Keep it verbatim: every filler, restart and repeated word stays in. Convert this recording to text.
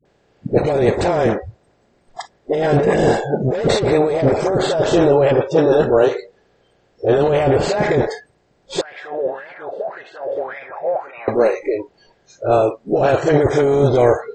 plenty of time. And basically we have the first section, then we have a ten minute break, and then we have the second section where we're going to have a break. And uh, we'll have finger foods or